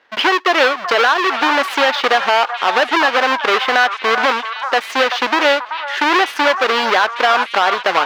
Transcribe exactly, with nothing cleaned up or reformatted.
अभ्यन्तरे जलालुद्दीनस्य शिरः अवधनगरं प्रेषणात् पूर्वं तस्य शिबिरे शूलस्योपरि यात्रां कारितवान्।